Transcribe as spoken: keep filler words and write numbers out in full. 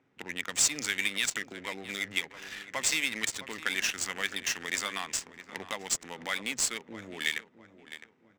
Сотрудников СИН завели несколько уголовных дел. По всей видимости, только лишь из-за возникшего резонанса. Руководство больницы уволили.